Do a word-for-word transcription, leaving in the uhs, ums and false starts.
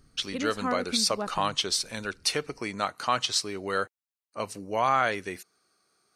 usually driven by their subconscious, weapon. And they're typically not consciously aware of why they